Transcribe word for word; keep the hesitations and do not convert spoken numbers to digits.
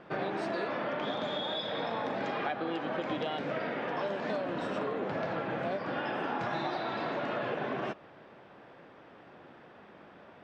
I believe it could be done. That is true.